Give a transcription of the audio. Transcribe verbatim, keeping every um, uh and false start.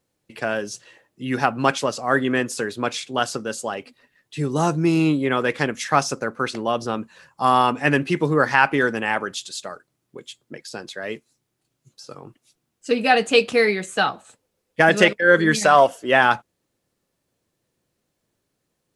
because you have much less arguments. There's much less of this, like, do you love me? You know, they kind of trust that their person loves them. Um, and then people who are happier than average to start, which makes sense, right? So, so you got to take care of yourself. Got to take care of yourself. Yeah.